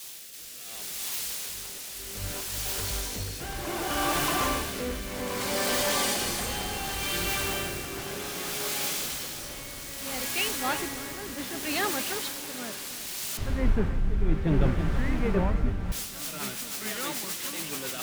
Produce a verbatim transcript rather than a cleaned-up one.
விஷ்ணுபிரியா மற்றும் சிவகுமார்.